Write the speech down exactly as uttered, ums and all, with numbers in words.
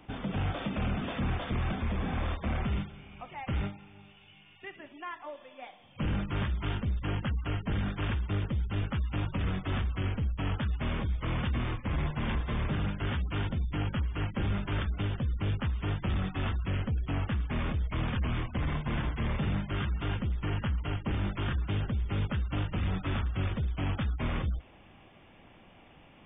Okay, this is not over yet.